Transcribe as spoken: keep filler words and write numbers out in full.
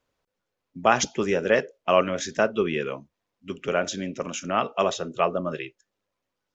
Va estudiar Dret a la Universitat d'Oviedo, doctorant-se en Internacional a la Central de Madrid.